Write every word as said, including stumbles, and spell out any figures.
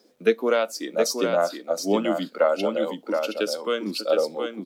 dekorácie, dekorácie, na stenách, vôňu vyprážaného kurčaťa spojenú s arómou